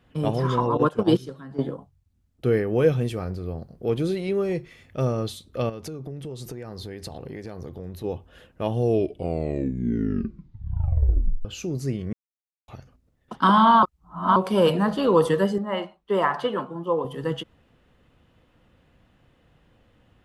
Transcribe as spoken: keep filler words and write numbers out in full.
哎，然后呢，太好了，我特别喜欢这种。对，我也很喜欢这种。我就是因为呃是呃这个工作是这个样子，所以找了一个这样子的工作。然后呃啊，OK，那这个我觉得现在对呀，这种工作我觉得这